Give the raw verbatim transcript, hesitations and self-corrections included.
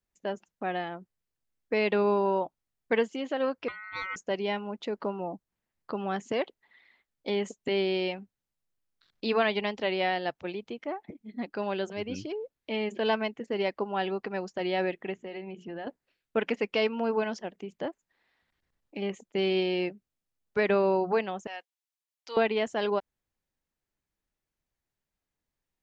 estás para, pero, pero sí es algo que me gustaría mucho como, como hacer. Este, y bueno, yo no entraría en la política como los Ujú. Medici, eh, solamente sería como algo que me gustaría ver crecer en mi ciudad, porque sé que hay muy buenos artistas. Este, pero bueno, o sea, tú harías algo